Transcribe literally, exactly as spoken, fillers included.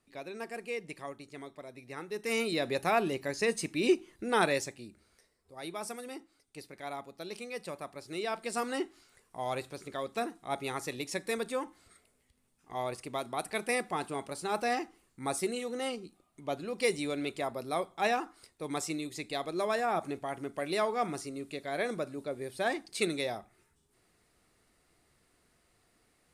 कदर न करके दिखावटी चमक पर अधिक ध्यान देते हैं, यह व्यथा लेखक से छिपी ना रह सकी। तो आई बात समझ में, किस प्रकार आप उत्तर लिखेंगे। चौथा प्रश्न ये आपके सामने, और इस प्रश्न का उत्तर आप यहाँ से लिख सकते हैं बच्चों। और इसके बाद बात करते हैं, पाँचवां प्रश्न आता है, मशीनी युग ने बदलू के जीवन में क्या बदलाव आया। तो मशीनी युग से क्या बदलाव आया, आपने पाठ में पढ़ लिया होगा। मशीनी युग के कारण बदलू का व्यवसाय छिन गया।